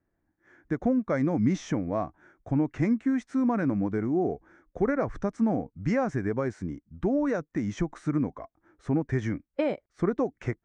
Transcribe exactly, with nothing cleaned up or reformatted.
で、今回のミッションは、この研究室生まれのモデルを、これらふたつのビアーセデバイスにどうやって移植するのか、その手順、ええ、それと結